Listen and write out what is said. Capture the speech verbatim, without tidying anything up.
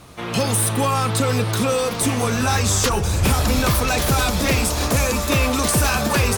Whole squad turn the club to a light show. Hopping up for like five days, everything looks sideways.